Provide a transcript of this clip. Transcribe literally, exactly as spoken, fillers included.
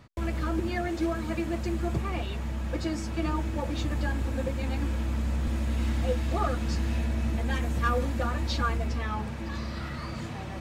want to come here and do our heavy lifting for pay, which is, you know, what we should have done from the beginning. It worked, and that is how we got in Chinatown.